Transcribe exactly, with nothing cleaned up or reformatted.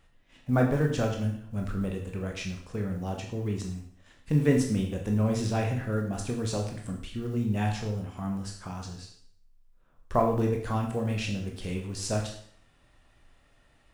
And my better judgment, when permitted the direction of clear and logical reasoning, convinced me that the noises I had heard must have resulted from purely natural and harmless causes. Probably the conformation of the cave was such